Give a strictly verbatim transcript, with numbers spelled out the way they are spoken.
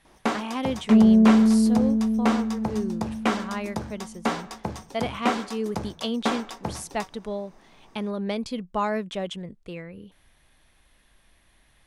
I had a dream so far removed from the higher criticism that it had to do with the ancient, respectable, and lamented bar of judgment theory.